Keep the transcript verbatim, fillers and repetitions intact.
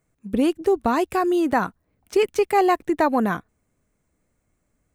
Brake ᱫᱚ ᱵᱟᱭ ᱠᱟᱹᱢᱤᱭᱮᱫᱟ ᱾ ᱪᱮᱫ ᱪᱮᱠᱟᱭ ᱞᱟᱹᱠᱛᱤ ᱛᱟᱵᱚᱱᱟ ?